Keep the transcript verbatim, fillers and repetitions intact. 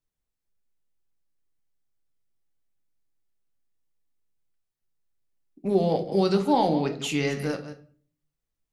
我我的话，我觉得。